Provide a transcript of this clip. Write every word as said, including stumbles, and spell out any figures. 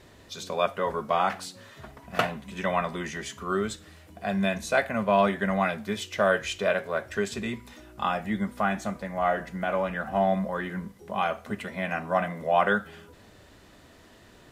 just a leftover box, and because you don't want to lose your screws. And then second of all, you're going to want to discharge static electricity. Uh, if you can find something large, metal in your home, or even uh, put your hand on running water.